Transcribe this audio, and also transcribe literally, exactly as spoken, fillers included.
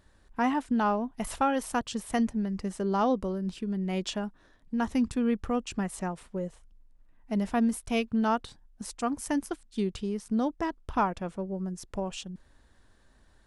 I have now, as far as such a sentiment is allowable in human nature, nothing to reproach myself with. And if I mistake not, a strong sense of duty is no bad part of a woman's portion.